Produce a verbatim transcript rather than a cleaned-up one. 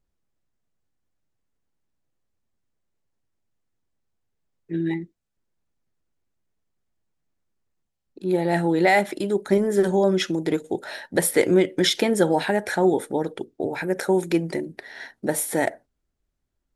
تمام. يا لهوي، لقى في ايده كنز هو مش مدركه. بس م- مش كنز، هو حاجة تخوف برضه، وحاجة تخوف جدا. بس